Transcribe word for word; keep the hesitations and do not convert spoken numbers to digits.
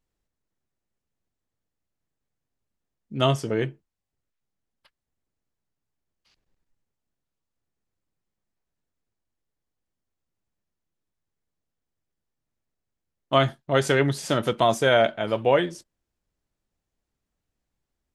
Non, c'est vrai. Ouais, ouais, c'est vrai, moi aussi, ça m'a fait penser à, à The Boys.